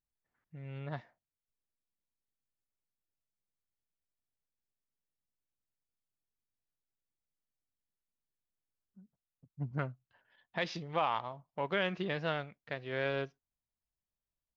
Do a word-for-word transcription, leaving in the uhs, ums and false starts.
嗯，还行吧。我个人体验上感觉